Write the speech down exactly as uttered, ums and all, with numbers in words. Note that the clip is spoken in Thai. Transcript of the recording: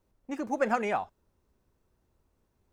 นี่คือพูดเป็นเท่านี้เหรอ